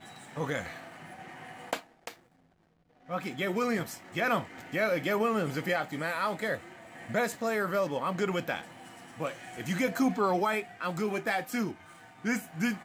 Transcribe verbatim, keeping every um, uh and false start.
Okay. Okay, get Williams. Get him. Get, get Williams if you have to, man. I don't care. Best player available. I'm good with that. But if you get Cooper or White, I'm good with that too. This, this